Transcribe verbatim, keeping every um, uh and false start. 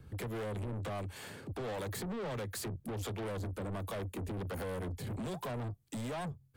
kevyeen hintaan puoleksi vuodeksi, jossa tulee sitten nämä kaikki tilpehöörit mukana. Ja